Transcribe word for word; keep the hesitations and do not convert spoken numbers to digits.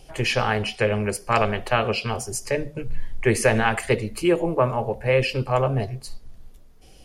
praktische Einstellung des Parlamentarischen Assistenten durch seine Akkreditierung beim Europäischen Parlament.